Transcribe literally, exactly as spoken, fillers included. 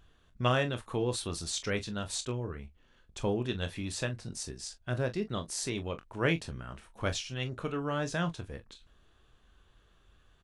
Mine, of course, was a straight enough story, told in a few sentences, and I did not see what great amount of questioning could arise out of it.